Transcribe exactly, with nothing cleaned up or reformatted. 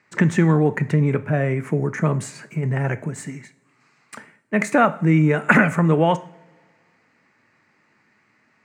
consumer will continue to pay for Trump's inadequacies. Next up, the uh, from the Wall